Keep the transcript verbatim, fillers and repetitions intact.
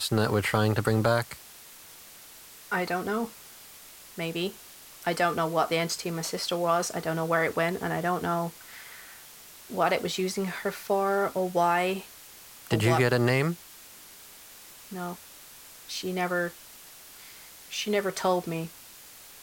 that we're trying to bring back? I don't know. Maybe. I don't know what the entity my sister was. I don't know where it went, and I don't know what it was using her for or why. Did you get a name? No. She never... She never told me.